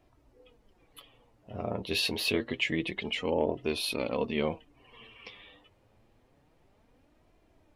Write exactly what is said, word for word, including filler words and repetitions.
Uh, just some circuitry to control this uh, L D O.